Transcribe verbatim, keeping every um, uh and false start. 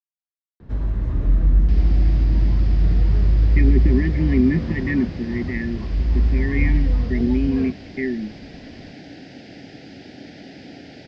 It was originally misidentified as Caesarium Graminearum.